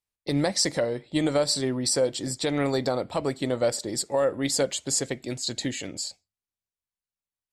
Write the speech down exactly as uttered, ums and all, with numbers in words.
In Mexico, university research is generally done at public universities or at research-specific institutions.